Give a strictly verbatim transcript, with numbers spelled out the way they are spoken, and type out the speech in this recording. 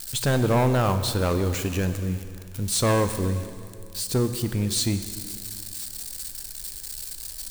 "Understand it all now," said Alyosha gently and sorrowfully, still keeping his seat.